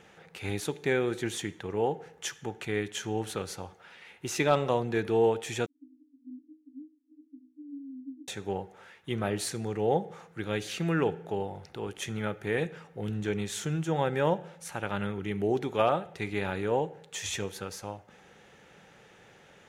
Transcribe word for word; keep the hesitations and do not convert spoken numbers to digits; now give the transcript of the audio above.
계속되어질 수 있도록 축복해 주옵소서. 이 시간 가운데도 주셔지고 이 말씀으로 우리가 힘을 얻고 또 주님 앞에 온전히 순종하며 살아가는 우리 모두가 되게 하여 주시옵소서.